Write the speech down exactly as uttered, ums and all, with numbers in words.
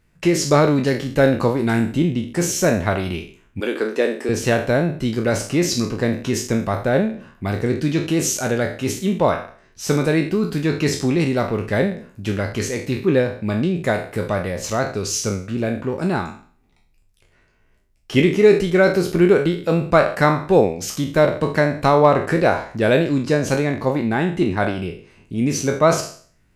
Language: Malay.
Kes baru jangkitan COVID sembilan belas dikesan hari ini. Menurut Kementerian Kesihatan, tiga belas kes merupakan kes tempatan, manakala tujuh kes adalah kes import. Sementara itu, tujuh kes pulih dilaporkan, jumlah kes aktif pula meningkat kepada seratus sembilan puluh enam. Kira-kira tiga ratus penduduk di empat kampung sekitar Pekan Tawar, Kedah jalani ujian saringan COVID sembilan belas hari ini. Ini selepas